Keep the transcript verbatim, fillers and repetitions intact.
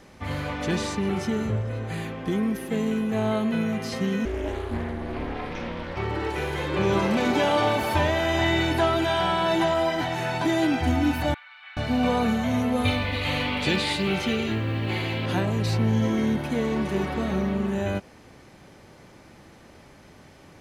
这世界并非那么轻，我们要飞到那遥远地方，望一望，这世界还是一片的光亮。